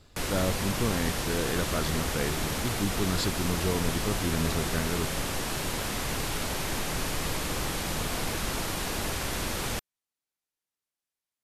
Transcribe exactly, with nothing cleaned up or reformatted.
punto net e la pagina Facebook. Il tutto nel settimo giorno di partita in mezzo al cancro.